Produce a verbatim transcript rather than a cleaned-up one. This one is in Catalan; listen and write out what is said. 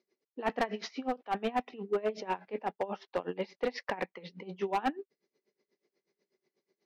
La tradició també atribueix a aquest apòstol les tres cartes de Joan.